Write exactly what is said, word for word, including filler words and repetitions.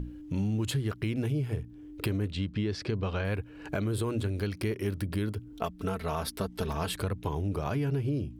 मुझे यकीन नहीं है कि मैं जीपीएस के बगैर अमेज़न जंगल के इर्द गिर्द अपना रास्ता तलाश कर पाऊंगा या नहीं।